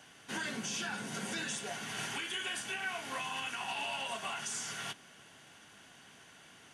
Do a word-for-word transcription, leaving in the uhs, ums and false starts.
Bring Chef to finish that. We do this now, Ron, all of us.